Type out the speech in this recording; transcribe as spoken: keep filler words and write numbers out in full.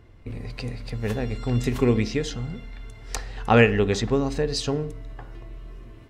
Es que, es que es verdad que es como un círculo vicioso, ¿eh? A ver, lo que sí puedo hacer son